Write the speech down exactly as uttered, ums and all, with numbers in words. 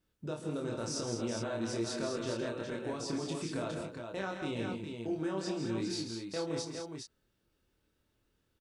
da fundamentação e análise à escala de alerta precoce modificada. É a A P M, ou M E L S em inglês. É uma